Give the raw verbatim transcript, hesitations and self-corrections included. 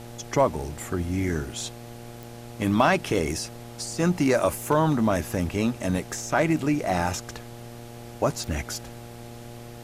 struggled for years. In my case, Cynthia affirmed my thinking and excitedly asked, "What's next?"